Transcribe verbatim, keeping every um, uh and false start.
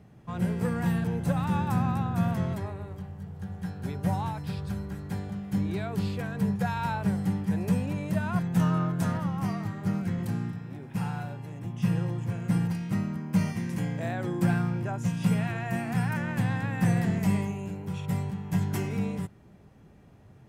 On a veranda, we watched the ocean batter beneath a pond. You have any children around us change?